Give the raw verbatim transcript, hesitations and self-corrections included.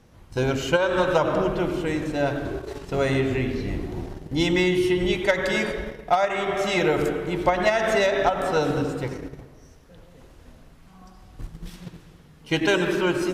совершенно запутавшиеся в своей жизни, не имеющие никаких ориентиров и понятия о ценностях. четырнадцатого